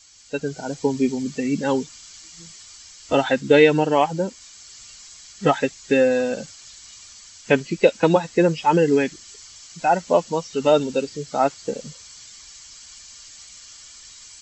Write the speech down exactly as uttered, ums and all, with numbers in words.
لازم تعرفهم بيبقوا متضايقين قوي. راحت جايه مره واحده، راحت كان في كام واحد كده مش عامل الواجب. انت عارف بقى في مصر بقى المدرسين ساعات